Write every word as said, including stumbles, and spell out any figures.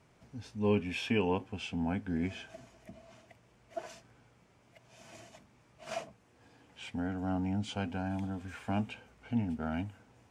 Just load your seal up with some white grease. Smear it around the inside diameter of your front pinion brine.